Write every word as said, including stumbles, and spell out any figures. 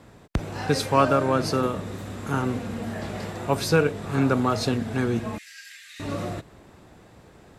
His father was uh, an officer in the Merchant Navy.